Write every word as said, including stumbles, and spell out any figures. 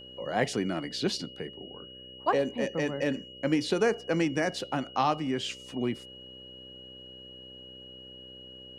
or actually non-existent paperwork. What and, paperwork? And, and, and I mean, so that's I mean that's an obviously